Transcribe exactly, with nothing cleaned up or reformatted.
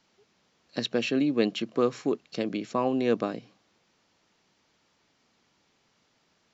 especially when cheaper food can be found nearby